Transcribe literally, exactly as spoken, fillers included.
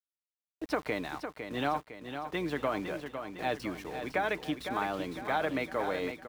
It's okay now. It's okay. You know, you know, things are going good, as usual. We gotta keep smiling. We gotta make our way